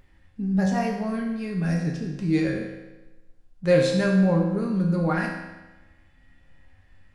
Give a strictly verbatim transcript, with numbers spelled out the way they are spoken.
But I warn you, my little dear, there's no more room in the wagon.